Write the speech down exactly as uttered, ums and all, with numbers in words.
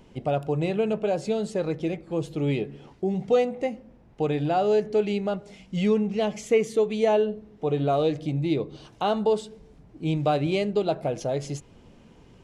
Y para ponerlo en operación se requiere construir un puente por el lado del Tolima y un acceso vial por el lado del Quindío, ambos invadiendo la calzada existente.